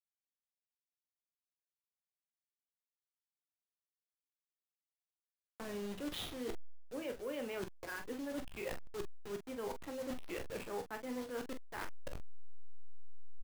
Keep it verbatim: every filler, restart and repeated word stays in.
嗯，就是我也我也没有加，就是那个卷，我我记得我看那个卷的时候，我发现那个是假的。